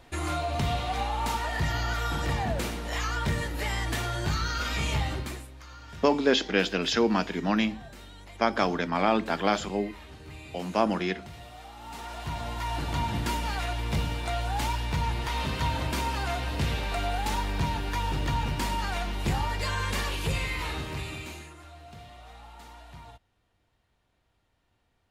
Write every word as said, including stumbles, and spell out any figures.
Poc després del seu matrimoni, va caure malalt a Glasgow, on va morir.